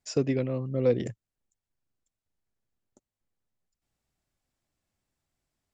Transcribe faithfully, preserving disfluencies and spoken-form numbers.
exótico no, no lo haría.